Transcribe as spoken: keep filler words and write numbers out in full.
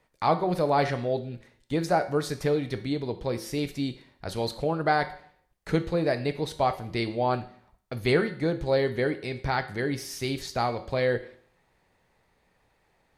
I'll go with Elijah Molden. Gives that versatility to be able to play safety as well as cornerback. Could play that nickel spot from day one. A very good player, very impact, very safe style of player.